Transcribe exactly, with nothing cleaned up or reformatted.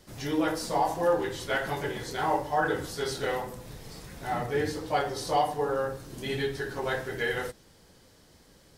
Julex Software, which that company is now a part of Cisco. Uh, they supplied the software needed to collect the data